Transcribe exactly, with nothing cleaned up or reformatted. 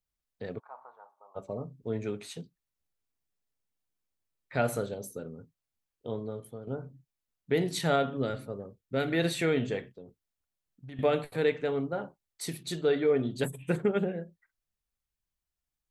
E, bu kas ajanslarına falan oyunculuk için. Kas ajanslarına. Ondan sonra beni çağırdılar falan. Ben bir ara şey oynayacaktım. Bir banka reklamında çiftçi dayı oynayacaktım.